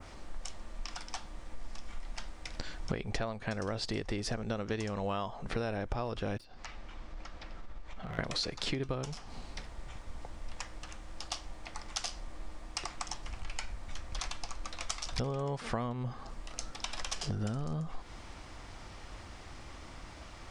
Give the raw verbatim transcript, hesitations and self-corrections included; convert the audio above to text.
But you can tell I'm kind of rusty at these. Haven't done a video in a while. And for that, I apologize. Alright, we'll say Qt-debug. Hello from the